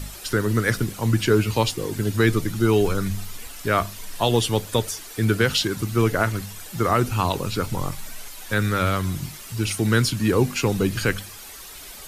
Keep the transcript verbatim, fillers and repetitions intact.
Stem, ik ben echt een ambitieuze gast ook. En ik weet wat ik wil. En ja, alles wat dat in de weg zit, dat wil ik eigenlijk eruit halen, zeg maar. En um, dus voor mensen die ook zo'n beetje gek